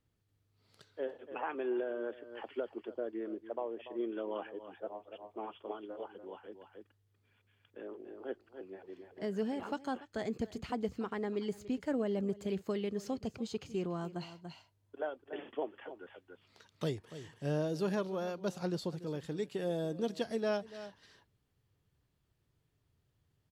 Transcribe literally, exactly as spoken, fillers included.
بعمل ست حفلات متتالية من سبعة وعشرين لواحد اثنا عشر طبعا لواحد واحد واحد يعني. زهير فقط أنت بتتحدث معنا من السبيكر ولا من التليفون؟ لأنه صوتك مش كثير واضح. لا بالتليفون بتحدث. طيب آه زهير آه بس علي صوتك الله يخليك. آه نرجع إلى